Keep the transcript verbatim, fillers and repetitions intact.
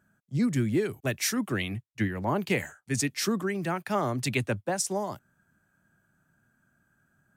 You do you. Let TruGreen do your lawn care. Visit True Green dot com to get the best lawn.